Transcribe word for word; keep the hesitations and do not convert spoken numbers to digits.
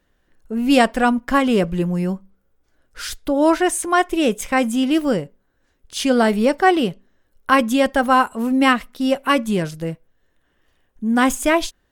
ветром колеблемую. Что же смотреть ходили вы? Человека ли, одетого в мягкие одежды, носящего